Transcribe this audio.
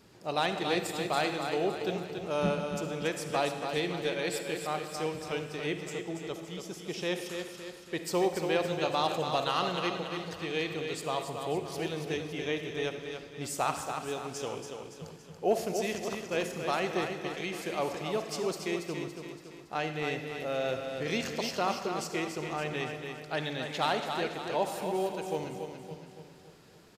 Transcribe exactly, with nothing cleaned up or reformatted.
Allein die letzten beiden Voten äh, zu den letzten beiden Themen der S P-Fraktion könnte ebenso gut auf dieses Geschäft bezogen werden. Da war von Bananenrepublik die Rede und es war vom Volkswillen die Rede, der missachtet werden soll. Offensichtlich treffen beide Begriffe auch hier zu. Es geht um eine äh, Berichterstattung, es geht um eine, einen Entscheid, der getroffen wurde vom